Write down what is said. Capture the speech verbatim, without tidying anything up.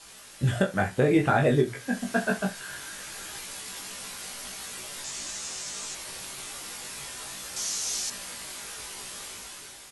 محتاج يتعالج.